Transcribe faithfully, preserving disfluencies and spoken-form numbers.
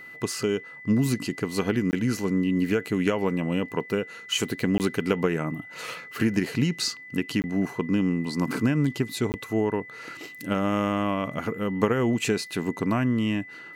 Описи музики, яке взагалі не лізло ні, ні в яке уявлення моє про те, що таке музика для баяна. Фрідріх Ліпс, який був одним з натхненників цього твору, бере участь в виконанні